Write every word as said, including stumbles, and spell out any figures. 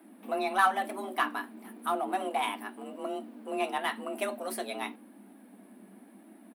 มึงยังเล่าเรื่องที่พุ่งกลับอ่ะเอาหนมให้มึงแดกอ่ะมึงมึงมึงอย่างนั้นอ่ะมึงคิดว่ากูรู้สึกยังไง